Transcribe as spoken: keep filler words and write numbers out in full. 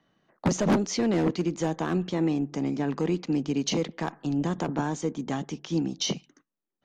Questa funzione è utilizzata ampiamente negli algoritmi di ricerca in database di dati chimici.